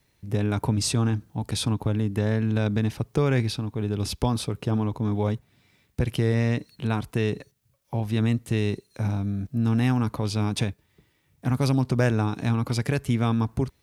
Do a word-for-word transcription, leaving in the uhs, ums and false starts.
della commissione o che sono quelli del benefattore, che sono quelli dello sponsor, chiamalo come vuoi, perché l'arte ovviamente um, non è una cosa, cioè è una cosa molto bella, è una cosa creativa, ma pur